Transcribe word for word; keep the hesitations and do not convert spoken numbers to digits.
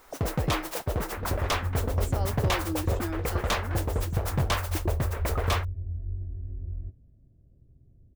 Çok da sağlıklı olduğunu düşünüyorum. Sen sever misin?